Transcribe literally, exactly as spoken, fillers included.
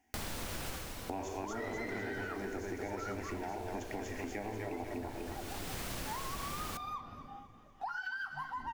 Les primeres classificades a la final es classificaven per la final.